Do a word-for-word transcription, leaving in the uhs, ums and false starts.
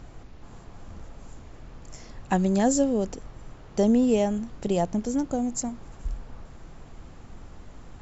а меня зовут дамиен приятно познакомиться